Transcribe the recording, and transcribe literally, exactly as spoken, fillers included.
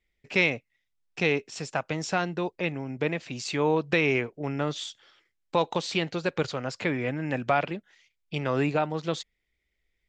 que, que se está pensando en un beneficio de unos pocos cientos de personas que viven en el barrio y no digamos los